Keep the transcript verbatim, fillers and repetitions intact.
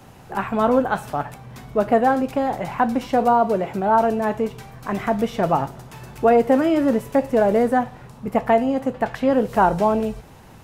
الأحمر والأصفر، وكذلك حب الشباب والاحمرار الناتج عن حب الشباب. ويتميز السبكترا ليزر بتقنية التقشير الكربوني